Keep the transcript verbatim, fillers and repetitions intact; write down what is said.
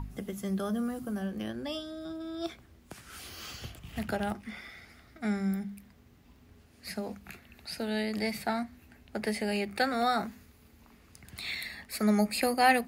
で別にどうでもよくなるんだよね。だからうんそうそれでさ、私が言ったのはその目標がある